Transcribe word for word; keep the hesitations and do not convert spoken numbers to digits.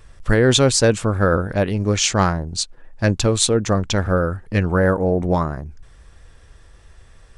Prayers are said for her at English shrines, and toasts are drunk to her in rare old wine.